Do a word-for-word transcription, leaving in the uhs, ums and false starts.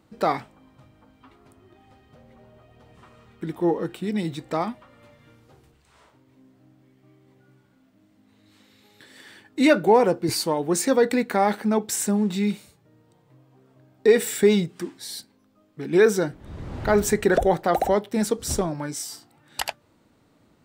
Tá. Clicou aqui, né, editar. E agora, pessoal, você vai clicar na opção de efeitos, beleza? Caso você queira cortar a foto, tem essa opção, mas